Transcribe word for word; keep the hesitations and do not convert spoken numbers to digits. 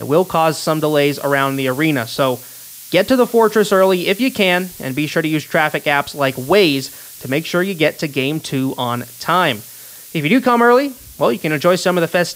It will cause some delays around the arena, so get to the Fortress early if you can, and be sure to use traffic apps like Waze to make sure you get to Game two on time. If you do come early, well, you can enjoy some of the festivities